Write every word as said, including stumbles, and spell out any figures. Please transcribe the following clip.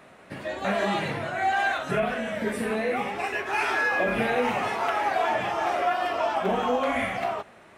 Done for today? Okay. One more.